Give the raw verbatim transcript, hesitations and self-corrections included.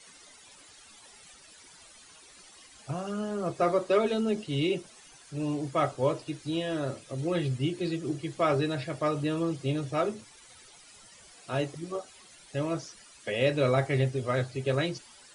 Ah, eu tava até olhando aqui um, um pacote que tinha algumas dicas de o que fazer na Chapada Diamantina, sabe? Aí tem, uma, tem umas pedras lá que a gente vai, fica lá em cima.